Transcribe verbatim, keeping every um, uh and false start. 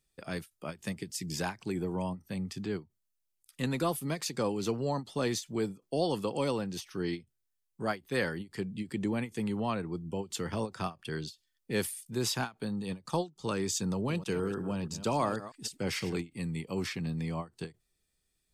I I think it's exactly the wrong thing to do. In the Gulf of Mexico, it was a warm place with all of the oil industry right there. You could you could do anything you wanted with boats or helicopters. If this happened in a cold place in the winter, when it's dark, especially in the ocean in the Arctic,